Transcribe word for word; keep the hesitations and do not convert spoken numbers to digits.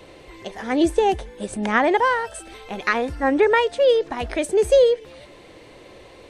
If Annie's dick is not in a box and I'm under my tree by Christmas Eve,